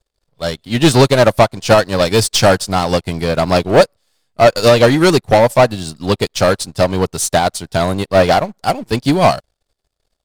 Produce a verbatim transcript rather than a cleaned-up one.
Like, you're just looking at a fucking chart and you're like, this chart's not looking good. I'm like, what? Uh, like, are you really qualified to just look at charts and tell me what the stats are telling you? Like, I don't, I don't think you are.